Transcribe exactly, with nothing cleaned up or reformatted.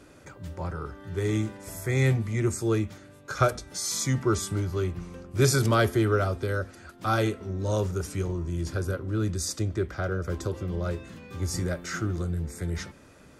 butter. They fan beautifully, cut super smoothly. This is my favorite out there. I love the feel of these. Has that really distinctive pattern. If I tilt in the light, you can see that true linen finish.